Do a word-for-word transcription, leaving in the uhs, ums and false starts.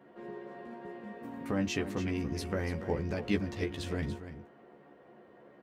Friendship for me is very important. That give and take is very important.